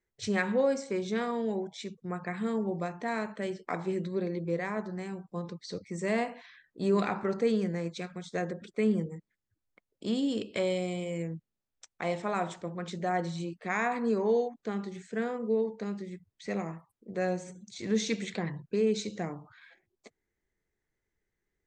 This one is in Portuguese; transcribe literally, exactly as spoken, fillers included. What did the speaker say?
Tinha arroz, feijão, ou tipo macarrão ou batata, e a verdura liberado, né? O quanto a pessoa quiser, e o- a proteína, e tinha a quantidade da proteína. E é, aí eu falava, tipo, a quantidade de carne, ou tanto de frango, ou tanto de, sei lá, das, dos tipos de carne, peixe e tal.